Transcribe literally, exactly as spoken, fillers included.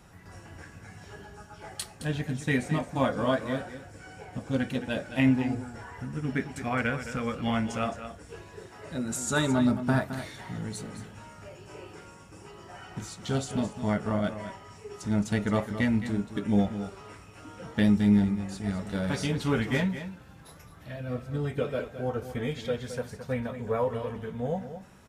As you can see, it's not quite right yet. I've got to get that angle a little bit tighter so it lines up. And the same on the back. Where is it? It's just not quite right. So I'm going to take it off again, do a bit more bending and see how it goes. Back into it again. And I've nearly got that quarter finished. I just have to clean up the weld a little bit more.